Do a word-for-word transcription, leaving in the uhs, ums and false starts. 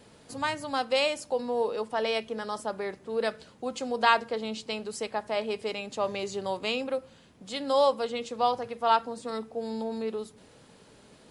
Mais uma vez, como eu falei aqui na nossa abertura, o último dado que a gente tem do Secafé é referente ao mês de novembro. De novo, a gente volta aqui a falar com o senhor com números